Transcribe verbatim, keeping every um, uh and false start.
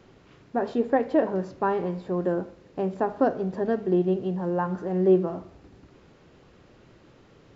but she fractured her spine and shoulder and suffered internal bleeding in her lungs and liver